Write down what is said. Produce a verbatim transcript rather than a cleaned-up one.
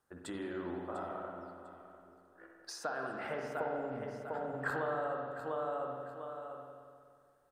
do uh, silent headphone, headphone club, club, club.